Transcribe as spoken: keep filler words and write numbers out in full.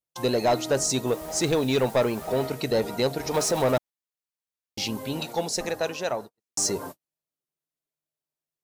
Delegados da sigla se reuniram para o encontro que deve, dentro de uma semana, Xi Jinping como secretário-geral do P C C.